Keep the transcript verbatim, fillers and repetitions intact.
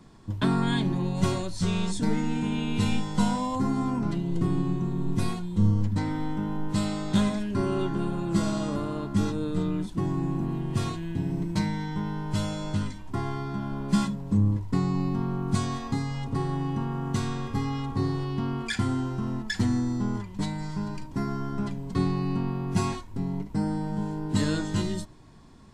I know she's sweet for me under the lover's moon. Just